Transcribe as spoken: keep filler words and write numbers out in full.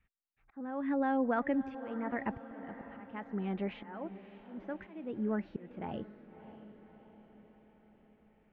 Hello, hello. Welcome to another episode of the Podcast Manager Show. I'm so excited that you are here today.